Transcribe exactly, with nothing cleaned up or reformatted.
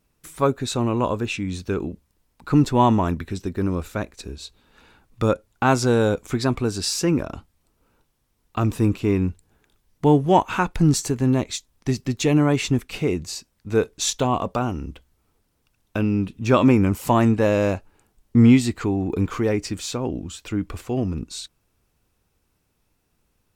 focus on a lot of issues that will come to our mind because they're going to affect us. But as a, for example, as a singer, I'm thinking, well, what happens to the next, the, the generation of kids that start a band and, do you know what I mean, and find their musical and creative souls through performance?